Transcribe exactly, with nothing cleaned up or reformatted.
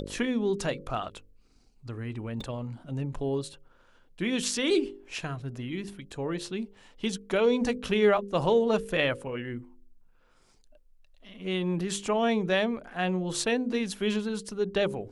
Two will take part. The reader went on, and then paused. Do you see? Shouted the youth victoriously. He's going to clear up the whole affair for you in destroying them, and will send these visitors to the devil.